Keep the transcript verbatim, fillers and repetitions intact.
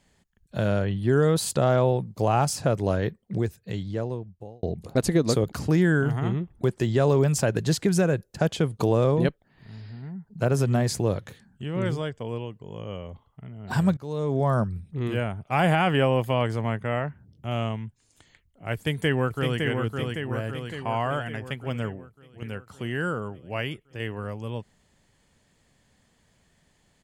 A Euro-style glass headlight with a yellow bulb. That's a good look. So a clear uh-huh. with the yellow inside that just gives that a touch of glow. Yep. Mm-hmm. That is a nice look. You always mm-hmm. like the little glow. I know. I'm a glow worm. Mm. Yeah. I have yellow fogs on my car. Um, I think they work really they good work with really, the red really car, really, and I think when they're really when they're clear or white, they were a little